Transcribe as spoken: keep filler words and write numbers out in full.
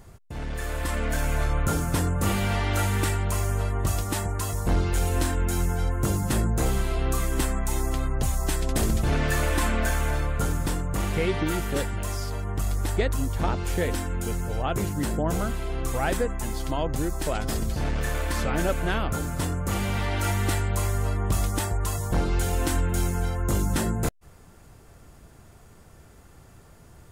K B Fitness. Get in top shape with Pilates Reformer, private and small group classes. Sign up now.